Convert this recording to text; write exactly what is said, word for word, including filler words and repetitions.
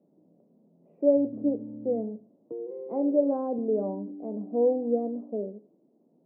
Shui Tit Sin, Angela Leong and Ho Yuen Hoe.